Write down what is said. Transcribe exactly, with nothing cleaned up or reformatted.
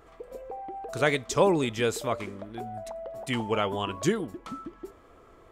Because I could totally just fucking do what I want to do.